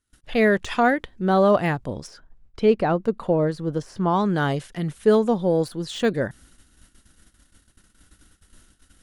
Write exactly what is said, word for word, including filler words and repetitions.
Pare tart, mellow apples. Take out the cores with a small knife and fill the holes with sugar.